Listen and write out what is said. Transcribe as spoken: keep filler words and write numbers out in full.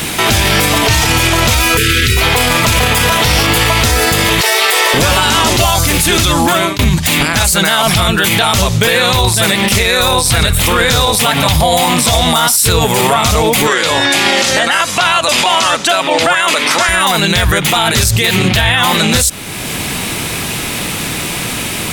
Well, I walk into the room, passing out hundred dollar bills, and it kills and it thrills like the horns on my Silverado grill. And I buy the bar double round a crown, and everybody's getting down, and this